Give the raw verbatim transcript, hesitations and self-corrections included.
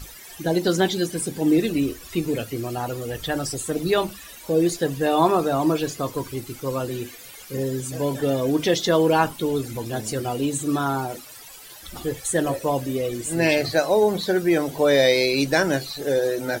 Da li to znači da ste se pomirili, figurativno naravno rečeno, sa Srbijom, koju ste veoma, veoma žestoko kritikovali zbog učešća u ratu, zbog nacionalizma, ksenofobije i sl. Ne, sa ovom Srbijom koja je i danas na